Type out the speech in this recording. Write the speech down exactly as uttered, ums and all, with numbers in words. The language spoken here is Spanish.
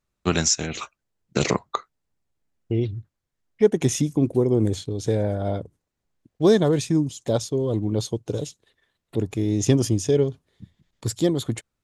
suelen ser de rock. Sí. Fíjate que sí concuerdo en eso. O sea, pueden haber sido un caso algunas otras, porque siendo sinceros, pues ¿quién no escuchó?